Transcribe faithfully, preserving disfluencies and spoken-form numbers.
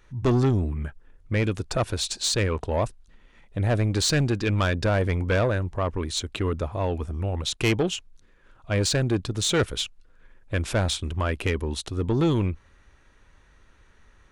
balloon, made of the toughest sailcloth, and having descended in my diving bell and properly secured the hull with enormous cables, I ascended to the surface and fastened my cables to the balloon.